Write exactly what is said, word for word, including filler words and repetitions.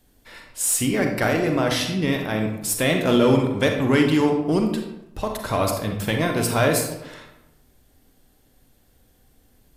Sehr geile Maschine, ein Standalone Webradio und Podcast-Empfänger. Das heißt,